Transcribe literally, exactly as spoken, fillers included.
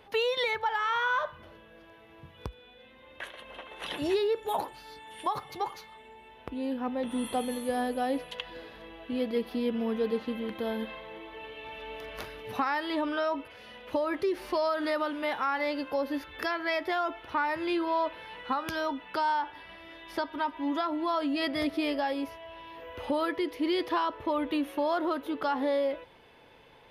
Pilih balap. ये ये box box box ये हमें जूता मिल गया है गाइस। ये देखिए मोजा, देखिए जूता है। फाइनली हम लोग चौवालीस लेवल में आने की कोशिश कर रहे थे और फाइनली वो हम लोग का सपना पूरा हुआ। और ये देखिए गाइस, तैंतालीस था चौवालीस हो चुका है।